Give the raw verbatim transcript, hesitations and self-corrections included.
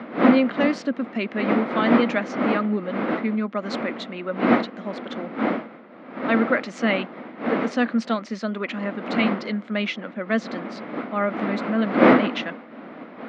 In the enclosed slip of paper you will find the address of the young woman of whom your brother spoke to me when we met at the hospital. I regret to say that the circumstances under which I have obtained information of her residence are of the most melancholy nature.